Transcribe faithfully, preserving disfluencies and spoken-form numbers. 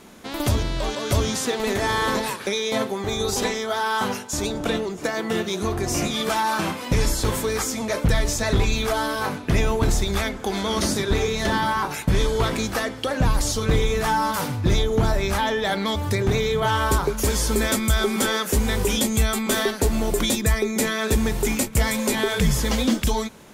Se me da, ella conmigo se va, sin preguntar me dijo que sí va. Eso fue sin gastar saliva. Le voy a enseñar cómo se le da. Le voy a quitar toda la soledad. Le voy a dejar la no te eleva. Fue una mamá, fue una guiña más. Como piraña, le metí caña, le hice mi toy.